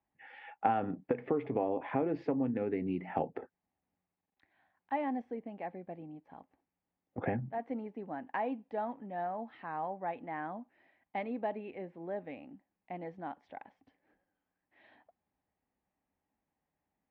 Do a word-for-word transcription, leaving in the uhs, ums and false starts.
Um, but first of all, how does someone know they need help? I honestly think everybody needs help. Okay. That's an easy one. I don't know how right now anybody is living and is not stressed.